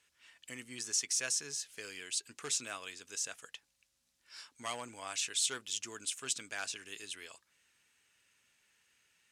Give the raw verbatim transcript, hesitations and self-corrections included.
and reviews the successes, failures, and personalities of this effort. Marwan Washer served as Jordan's first ambassador to Israel.